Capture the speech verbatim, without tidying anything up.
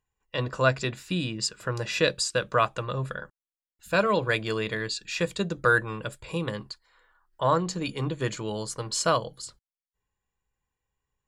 and collected fees from the ships that brought them over. Federal regulators shifted the burden of payment onto the individuals themselves.